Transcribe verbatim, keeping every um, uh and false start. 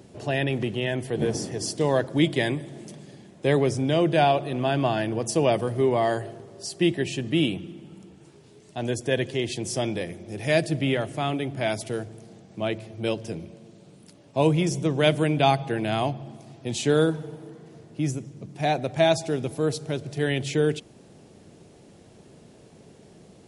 planning began for this historic weekend, there was no doubt in my mind whatsoever who our speaker should be on this dedication Sunday. It had to be our founding pastor, Mike Milton. Oh, he's the Reverend Doctor now, and sure, he's the, the pastor of the First Presbyterian Church.